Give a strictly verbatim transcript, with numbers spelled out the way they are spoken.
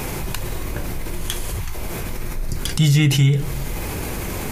D G T